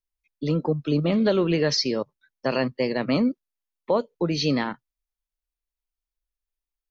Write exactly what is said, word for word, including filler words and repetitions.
L'incompliment de l'obligació de reintegrament pot originar